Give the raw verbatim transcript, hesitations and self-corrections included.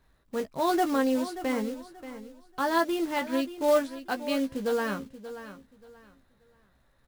When all the money was spent, Aladdin had recourse again to the lamp.